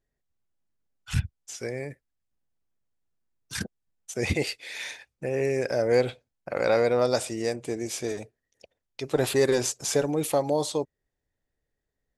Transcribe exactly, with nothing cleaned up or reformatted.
Sí, sí. Eh, a ver, a ver, a ver, va la siguiente. Dice, ¿qué prefieres? ¿Ser muy famoso